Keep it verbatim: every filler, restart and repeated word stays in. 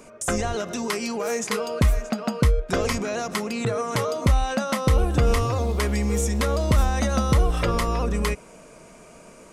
See, I love the way you wine slow. Girl, you better put it on. Overload, oh, baby, missing no.